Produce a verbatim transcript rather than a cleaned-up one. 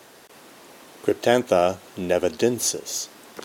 Cryptantha nevadensis